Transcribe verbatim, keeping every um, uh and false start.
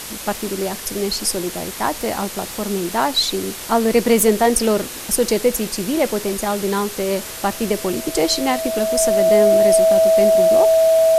Partidului Acțiune și Solidaritate, al Platformei Da și al reprezentanților societății civile, potențial din alte partide politice, și ne-ar fi plăcut să vedem rezultatul pentru bloc.